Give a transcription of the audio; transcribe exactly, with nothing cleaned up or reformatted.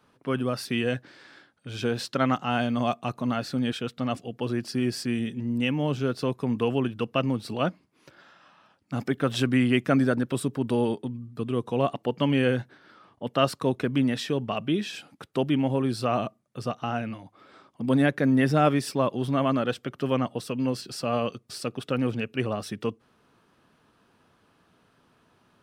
Odpoveď asi je, že strana á en o ako najsilnejšia strana v opozícii si nemôže celkom dovoliť dopadnúť zle. Napríklad, že by jej kandidát nepostúpil do, do druhého kola a potom je otázkou, keby nešiel Babiš, kto by mohol ísť za, za á en o. Lebo nejaká nezávislá, uznávaná, rešpektovaná osobnosť sa, sa ku strane už neprihlási. To,